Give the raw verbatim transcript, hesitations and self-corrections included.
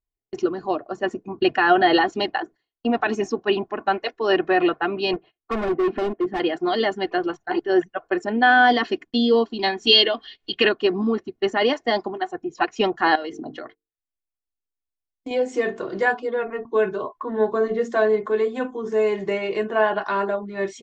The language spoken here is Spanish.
es lo mejor, o sea, se cumple cada una de las metas. Y me parece súper importante poder verlo también como de diferentes áreas, ¿no? Las metas las planteo desde lo personal, afectivo, financiero, y creo que múltiples áreas te dan como una satisfacción cada vez mayor. Sí, es cierto, ya que lo recuerdo, como cuando yo estaba en el colegio puse el de entrar a la universidad